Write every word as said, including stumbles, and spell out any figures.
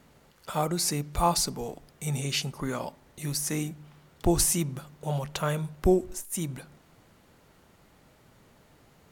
How to say possible in Haitian Creole? You say possible. One more time, possible.